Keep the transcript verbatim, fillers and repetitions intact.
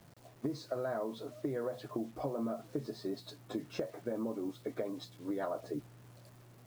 This allows theoretical polymer physicists to check their models against reality.